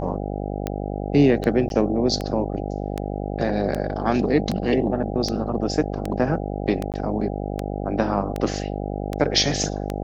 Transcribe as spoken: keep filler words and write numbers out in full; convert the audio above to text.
هي كبنت لو اتجوزت راجل آه عنده ابن، غير ما انا اتجوز النهارده ست عندها بنت او ابن، عندها طفل، فرق شاسع.